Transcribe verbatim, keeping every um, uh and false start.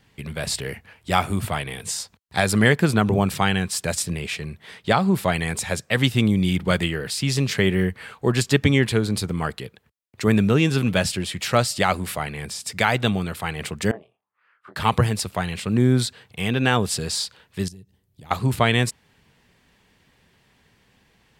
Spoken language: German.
investor, Yahoo Finance. As America's number one finance destination, Yahoo Finance has everything you need, whether you're a seasoned trader or just dipping your toes into the market. Join the millions of investors who trust Yahoo Finance to guide them on their financial journey. For comprehensive financial news and analysis, visit Yahoo Finance.